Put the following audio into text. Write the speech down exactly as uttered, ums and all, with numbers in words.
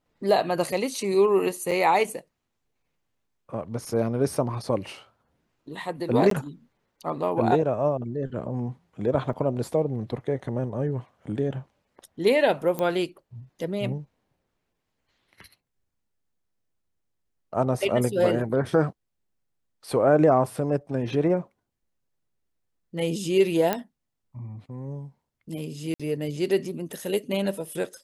لا، ما دخلتش يورو لسه، هي عايزة اه بس يعني لسه ما حصلش. لحد الليرة. دلوقتي. الله اعلم. الليرة اه الليرة اه الليرة احنا كنا بنستورد من تركيا كمان، ايوه الليرة. ليرة، برافو عليك. تمام. مم. انا اين اسألك بقى يا سؤالك؟ باشا. سؤالي: عاصمة نيجيريا. نيجيريا. مهم. نيجيريا نيجيريا دي بنت خالتنا هنا في افريقيا.